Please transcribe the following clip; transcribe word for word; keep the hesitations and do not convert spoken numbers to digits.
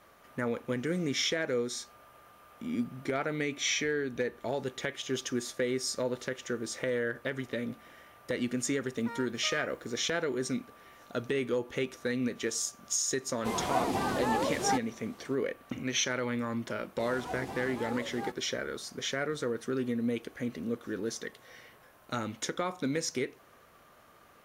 Now when doing these shadows, you gotta make sure that all the textures to his face, all the texture of his hair, everything, that you can see everything through the shadow, because a shadow isn't a big opaque thing that just sits on top and you can't see anything through it. And the shadowing on the bars back there, you gotta make sure you get the shadows. The shadows are what's really gonna make a painting look realistic. Um, took off the misket,